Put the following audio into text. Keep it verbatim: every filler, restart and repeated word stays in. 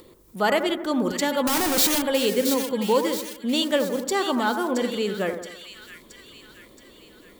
வரவிருக்கும் உற்சாகமான விஷயங்களை எதிர்நோக்கும் போது நீங்கள் உற்சாகமாக உணர்கிறீர்கள்.